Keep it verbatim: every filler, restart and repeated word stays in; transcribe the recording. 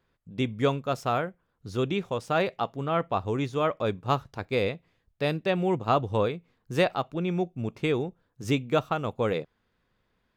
Divyanka sir, যদি সচাই আপোনাৰ পাহৰি যোৱাৰ অভ্যাস থাকে তেন্তে মোৰ ভাব হয় যে আপুনি মোক মুঠেও জিজ্ঞাসা নকৰে।